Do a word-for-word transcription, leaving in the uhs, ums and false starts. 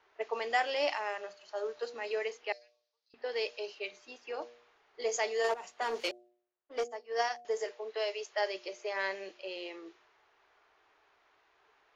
recomendarle a nuestros adultos mayores que hagan un poquito de ejercicio les ayuda bastante. Les ayuda desde el punto de vista de que sean, eh,